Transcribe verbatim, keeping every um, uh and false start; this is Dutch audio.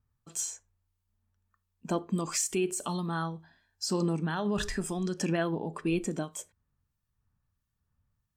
dat dat nog steeds allemaal zo normaal wordt gevonden, terwijl we ook weten dat